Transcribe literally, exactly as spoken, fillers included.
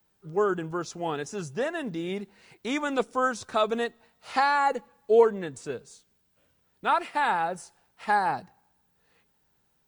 word in verse one. It says, then indeed, even the first covenant had ordinances. Not has, had.